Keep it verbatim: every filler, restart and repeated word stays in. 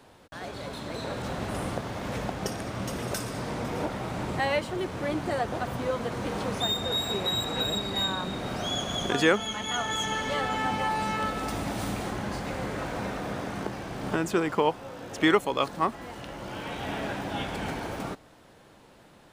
I actually printed a, a few of the pictures I took here in, um, Did you? In my house. Yeah, in my house. That's really cool. It's beautiful though, huh?